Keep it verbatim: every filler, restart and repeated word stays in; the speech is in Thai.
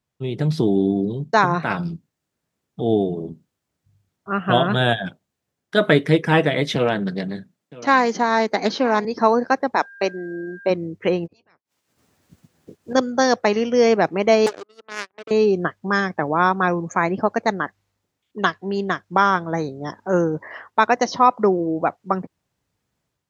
มีทั้งสูงจ้ะทั้งต่ำโอ้เพอ่าฮะราะมากก็ไปคล้ายๆกับ Ed Sheeran เหมือนกันนะ ใช่ใช่แต่ Ed Sheeran นี่เขาก็จะแบบเป็นเป็นเพลงที่แบบเนิ่มๆไปเรื่อยๆแบบไม่ได้นี่มากไม่ได้หนักมากแต่ว่า Maroon ไฟว์นี่เขาก็จะหนักหนักมีหนักบ้างอะไรอย่างเงี้ยเออปาก็จะชอบดูแบบบาง